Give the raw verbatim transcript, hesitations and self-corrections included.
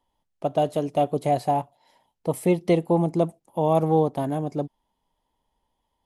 पता चलता है कुछ ऐसा, तो फिर तेरे को मतलब और वो होता है ना मतलब।